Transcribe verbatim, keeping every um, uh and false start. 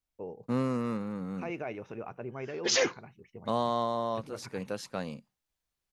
と、うんうんうん、海外ではそれは当たり前だよっていう話をしてました。ああ、確かに確かに。